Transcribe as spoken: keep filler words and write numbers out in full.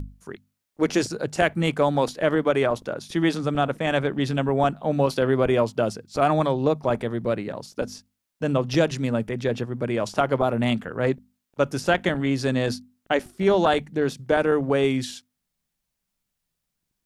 free, which is a technique almost everybody else does. Two reasons I'm not a fan of it. Reason number one, almost everybody else does it. So I don't want to look like everybody else. That's then they'll judge me like they judge everybody else. Talk about an anchor, right? But the second reason is I feel like there's better ways